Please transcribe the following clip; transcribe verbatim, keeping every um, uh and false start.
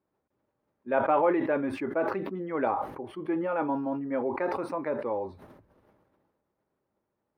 La parole est à Monsieur Patrick Mignola, pour soutenir l'amendement numéro quatre cent quatorze.